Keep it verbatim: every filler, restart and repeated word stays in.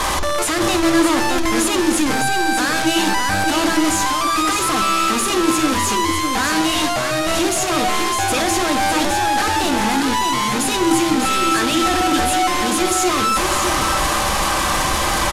さんてんななごうにせんにじゅうバーゲン登板なし不開催にせんにじゅういちバーゲンきゅうしあいゼロしょういっかい はちてんななに にせんにじゅうにアメリカ独立にじゅうしあい